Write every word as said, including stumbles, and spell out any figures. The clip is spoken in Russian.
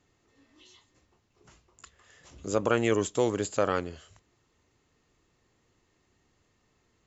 забронируй стол в ресторане